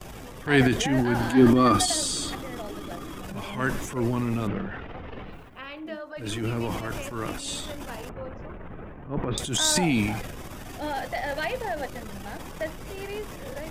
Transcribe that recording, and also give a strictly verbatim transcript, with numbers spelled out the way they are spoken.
Pray that you would give us a heart for one another as you have a heart for us. Help us to see